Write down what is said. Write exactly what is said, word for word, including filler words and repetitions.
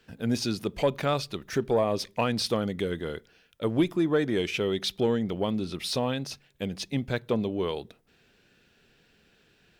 and this is the podcast of Triple R's Einstein A Go-Go, a weekly radio show exploring the wonders of science and its impact on the world.